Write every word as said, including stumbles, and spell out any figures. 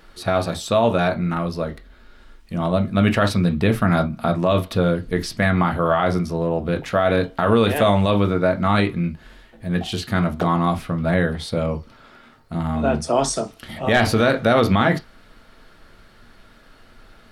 This house, I saw that and I was like, you know, let me, let me try something different. I'd, I'd love to expand my horizons a little bit. Tried it. I really yeah. fell in love with it that night, and, and it's just kind of gone off from there. So um, that's awesome. Um, yeah, so that, that was my